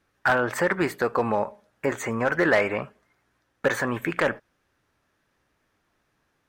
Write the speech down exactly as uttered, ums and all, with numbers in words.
Al ser visto como "el Señor del Aire", personifica el